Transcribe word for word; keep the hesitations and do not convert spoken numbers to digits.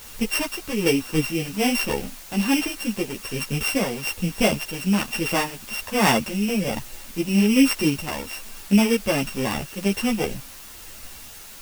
The critical loop was universal, and hundreds of the witches themselves confessed as much as I have described and more, with numerous details, and they were burnt alive for their trouble.